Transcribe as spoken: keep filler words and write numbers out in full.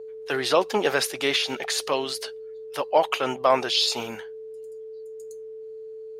The resulting investigation exposed the Auckland bondage scene.